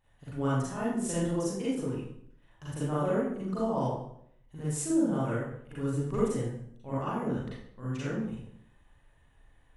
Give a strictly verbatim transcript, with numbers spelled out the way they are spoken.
At one time the center was in Italy, at another in Gaul, and at still another it was in Britain, or Ireland, or Germany.